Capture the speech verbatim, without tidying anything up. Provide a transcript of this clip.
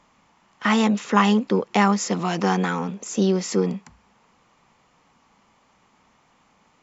I Am Flying to El Salvador now See YOU Soon